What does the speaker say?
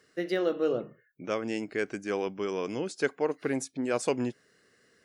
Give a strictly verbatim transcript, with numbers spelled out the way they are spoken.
Это дело было. Давненько это дело было. Ну, с тех пор, в принципе, не особо не...